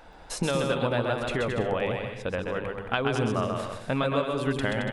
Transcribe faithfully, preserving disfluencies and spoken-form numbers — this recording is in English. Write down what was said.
Know that when I left here a boy, said Edward, I was in love, and my love was returned.